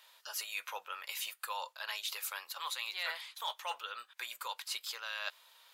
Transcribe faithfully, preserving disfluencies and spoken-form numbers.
that's a you problem if you've got an age difference. I'm not saying it's, yeah. it's not a problem, but you've got a particular